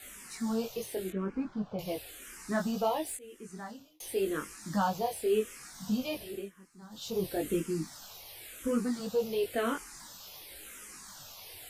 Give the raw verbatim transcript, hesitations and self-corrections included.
छुए इस समझौते के तहत रविवार से इजरायली सेना गाजा से धीरे धीरे हटना शुरू कर देगी। पूर्व लेबर नेता